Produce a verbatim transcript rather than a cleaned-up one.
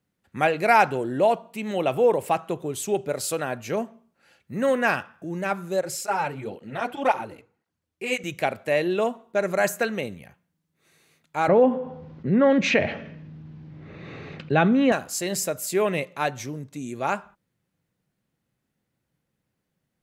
malgrado l'ottimo lavoro fatto col suo personaggio, non ha un avversario naturale e di cartello per WrestleMania. A Raw non c'è. La mia sensazione aggiuntiva